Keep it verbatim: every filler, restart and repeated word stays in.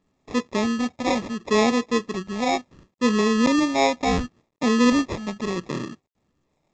September presentearret it projekt de miljoenenwetting en liringswedrukking.